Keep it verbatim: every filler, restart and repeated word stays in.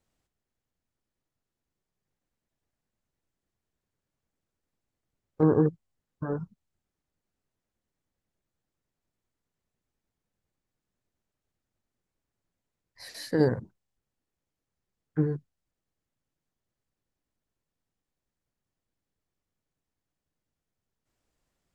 嗯嗯嗯是，嗯